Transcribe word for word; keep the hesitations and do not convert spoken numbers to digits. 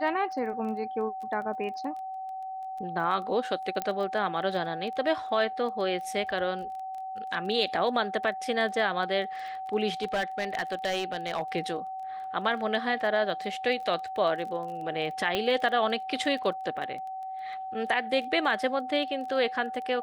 জানা আছে এরকম যে কেউ টাকা পেয়েছে? না গো, সত্যি কথা বলতে আমারও জানা নেই, তবে হয়তো হয়েছে। কারণ আমি এটাও মানতে পারছি না যে আমাদের পুলিশ ডিপার্টমেন্ট এতটাই মানে অকেজো। আমার মনে হয় তারা যথেষ্টই তৎপর এবং মানে চাইলে তারা অনেক কিছুই করতে পারে। উম, তার দেখবে মাঝে মধ্যেই কিন্তু এখান থেকে